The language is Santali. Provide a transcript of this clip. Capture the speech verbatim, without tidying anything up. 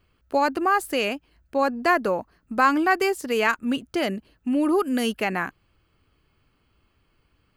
ᱯᱚᱫᱽᱢᱟ ᱥᱮ ᱯᱚᱫᱽᱫᱟ ᱫᱚ ᱵᱟᱝᱞᱟᱫᱮᱥ ᱨᱮᱭᱟᱜ ᱢᱤᱫᱴᱟᱝ ᱢᱩᱬᱩᱫ ᱱᱟᱹᱭ ᱠᱟᱱᱟ ᱾